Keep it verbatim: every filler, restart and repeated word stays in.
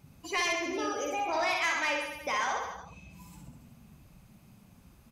trying to do is pull it out myself.